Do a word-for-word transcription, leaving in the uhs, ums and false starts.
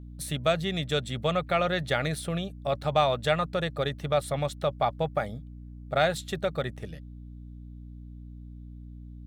ଶିବାଜୀ ନିଜ ଜୀବନ କାଳରେ ଜାଣିଶୁଣି ଅଥବା ଅଜାଣତରେ କରିଥିବା ସମସ୍ତ ପାପ ପାଇଁ ପ୍ରାୟଶ୍ଚିତ୍ତ କରିଥିଲେ ।